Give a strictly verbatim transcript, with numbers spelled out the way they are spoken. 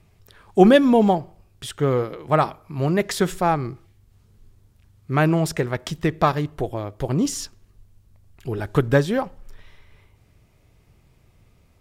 Au même moment, puisque voilà, mon ex-femme m'annonce qu'elle va quitter Paris pour, pour Nice, ou la Côte d'Azur,